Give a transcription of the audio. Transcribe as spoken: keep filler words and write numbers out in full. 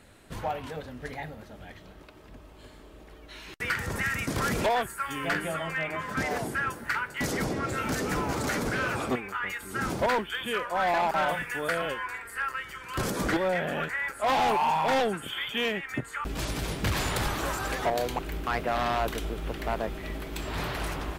squatting those. I'm pretty happy with myself, actually. Fuck you! Don't kill, don't kill, don't kill. Oh shit! Oh, split! Split! Oh! Oh shit! Oh my god, this is pathetic.